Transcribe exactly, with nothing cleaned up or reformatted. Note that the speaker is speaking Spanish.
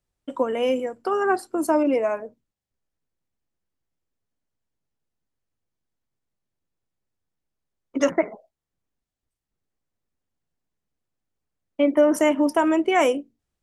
el colegio, todas las responsabilidades. Entonces, entonces justamente ahí.